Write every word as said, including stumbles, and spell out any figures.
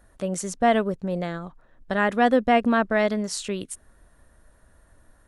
Things is better with me now, but I'd rather beg my bread in the streets